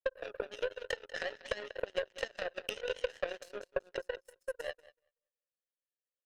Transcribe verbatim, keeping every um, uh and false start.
Projekte haben ähnliche Phasen von Besetzungswerten.